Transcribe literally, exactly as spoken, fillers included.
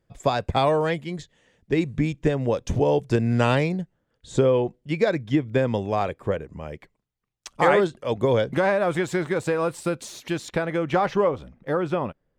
five power rankings. They beat them, what, twelve to nine? So you got to give them a lot of credit, Mike. All right. Oh, go ahead. Go ahead. I was just going to say, let's let's just kind of go Josh Rosen, Arizona.